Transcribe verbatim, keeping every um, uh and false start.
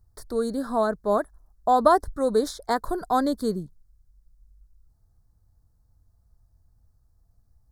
তৈরি হওয়ার পর অবাধ প্রবেশ এখন অনেকেরই।